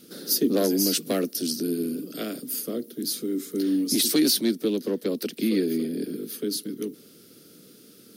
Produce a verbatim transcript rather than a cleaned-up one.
Sim, de algumas isso... partes de... Ah, de facto, isso foi... foi um... Isto foi assumido pela própria autarquia. Foi, foi, e... foi assumido pelo...